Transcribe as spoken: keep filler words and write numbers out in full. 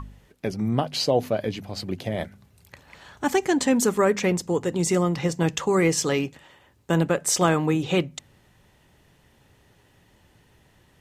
as much sulphur as you possibly can. I think in terms of road transport that New Zealand has notoriously been a bit slow, and we had